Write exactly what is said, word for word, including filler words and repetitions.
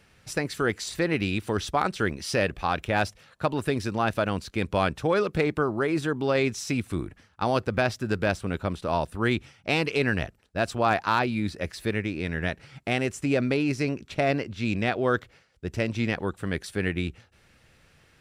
Thanks for Xfinity for sponsoring said podcast. A couple of things in life I don't skimp on. Toilet paper, razor blades, seafood. I want the best of the best when it comes to all three. And internet. That's why I use Xfinity Internet. And it's the amazing ten G network. The ten G network from Xfinity.